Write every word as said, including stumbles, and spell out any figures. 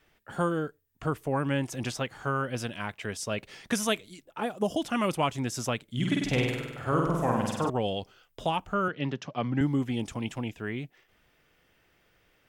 her performance and just like her as an actress, like, because it's like I the whole time I was watching this is like you could take her performance, her role, plop her into a new movie in twenty twenty-three,